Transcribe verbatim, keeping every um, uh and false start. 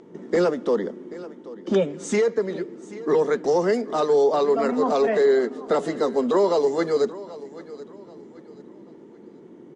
En la Victoria. En la Victoria. ¿Quién? Siete millones. Los recogen a, lo, a, los narco, a los que trafican con droga, a los dueños de droga.